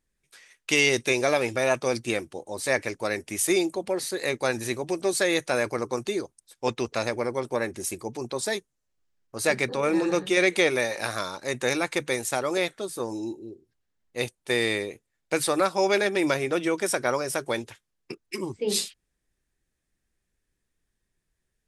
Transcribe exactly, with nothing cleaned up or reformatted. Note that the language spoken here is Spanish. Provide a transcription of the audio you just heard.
que tenga la misma edad todo el tiempo. O sea que el cuarenta y cinco por ciento, el cuarenta y cinco punto seis está de acuerdo contigo. O tú estás de acuerdo con el cuarenta y cinco punto seis. O sea que todo el mundo Ah, quiere que le... Ajá. Entonces las que pensaron esto son este, personas jóvenes, me imagino yo, que sacaron esa cuenta. sí.